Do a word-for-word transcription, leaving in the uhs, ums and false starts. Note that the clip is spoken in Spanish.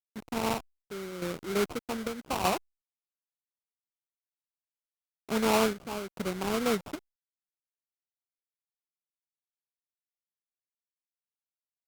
Ajá, eh, leche condensada, una bolsa de crema de leche,